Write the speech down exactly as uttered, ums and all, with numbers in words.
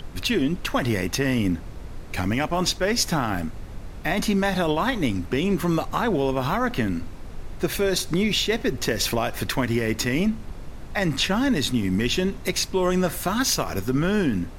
of June twenty eighteen. Coming up on Space Time, antimatter lightning beamed from the eyewall of a hurricane, the first New Shepard test flight for twenty eighteen, and China's new mission exploring the far side of the moon.